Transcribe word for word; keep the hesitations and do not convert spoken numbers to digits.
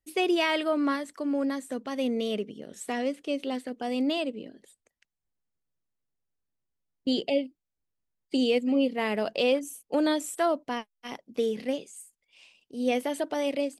Sería algo más como una sopa de nervios. ¿Sabes qué es la sopa de nervios? Sí, es, sí, es muy raro. Es una sopa de res. Y esa sopa de res